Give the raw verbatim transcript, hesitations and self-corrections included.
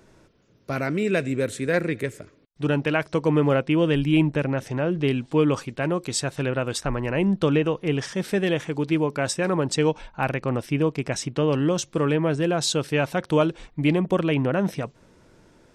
Para mí la diversidad es riqueza. Durante el acto conmemorativo del Día Internacional del Pueblo Gitano, que se ha celebrado esta mañana en Toledo, el jefe del Ejecutivo castellano-manchego ha reconocido que casi todos los problemas de la sociedad actual vienen por la ignorancia.